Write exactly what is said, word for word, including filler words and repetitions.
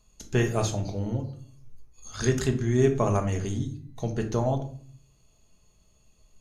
paie à son compte, rétribuée par la mairie compétente